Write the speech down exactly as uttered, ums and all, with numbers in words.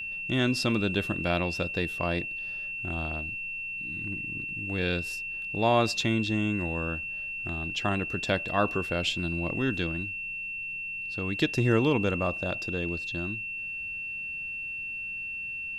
and some of the different battles that they fight uh, with laws changing or um, trying to protect our profession and what we're doing. So we get to hear a little bit about that today with Jim.